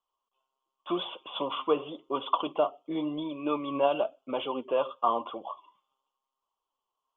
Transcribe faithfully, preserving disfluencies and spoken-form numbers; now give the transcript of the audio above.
Tous sont choisis au scrutin uninominal majoritaire à un tour.